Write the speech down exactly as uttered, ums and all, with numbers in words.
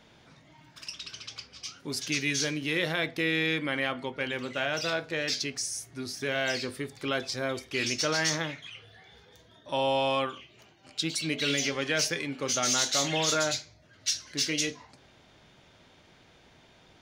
उसकी रीज़न ये है कि मैंने आपको पहले बताया था कि चिक्स दूसरा जो फिफ्थ क्लच है उसके निकल आए हैं और चिक्स निकलने की वजह से इनको दाना कम हो रहा है, क्योंकि ये